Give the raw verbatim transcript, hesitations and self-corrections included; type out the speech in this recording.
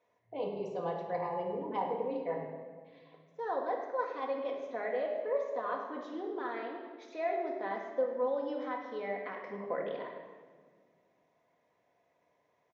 Thank you so much for having me. I'm happy to be here. So let's go ahead and get started. First off, would you mind sharing with us the role you have here at Concordia?